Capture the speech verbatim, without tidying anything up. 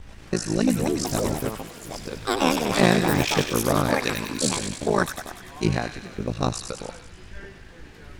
His lady, however, insisted, and when the ship arrived at an eastern port, he had to go to the hospital.